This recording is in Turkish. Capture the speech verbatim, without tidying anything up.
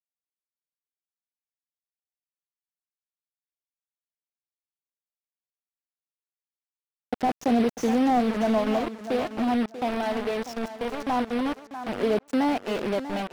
Kaç senedir sizinle önceden olmalı ki hem konularda gelişmişleri hem bunu iletime iletmeye